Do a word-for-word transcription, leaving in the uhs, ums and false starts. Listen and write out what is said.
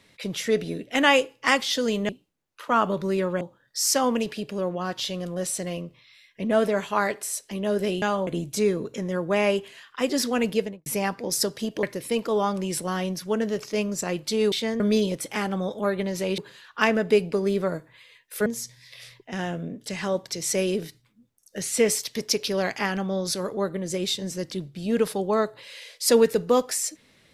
contribute. And I actually know probably around so many people are watching and listening. I know their hearts. I know they know what they do in their way. I just want to give an example so people have to think along these lines. One of the things I do, for me, it's animal organization. I'm a big believer for um, to help to save, assist particular animals or organizations that do beautiful work. So with the books,